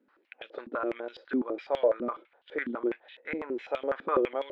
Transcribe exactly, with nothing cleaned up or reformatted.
Ett sånt där med stora salar fyllda med ensamma föremål.